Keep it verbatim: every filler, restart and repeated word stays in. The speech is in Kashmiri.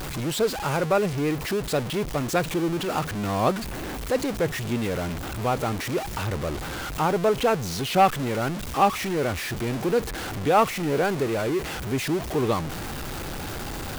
یُس حظ اہربل ہیرِ چھُ ژتجی پنژہ کلو میٹر اکھ ناگ تتی پٮ۪ٹھ چھُ یہِ نیران واتان چھُ یہِ اہربل اہربل چھِ اتھ زٕ شاخ نیران اکھ چھُ نیران شُپین کُنتھ بیاکھ چھُ نیران دریایہِ وشوٗ کُلگام